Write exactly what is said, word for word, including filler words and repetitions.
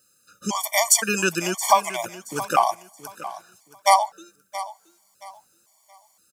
who have entered into the new covenant with God.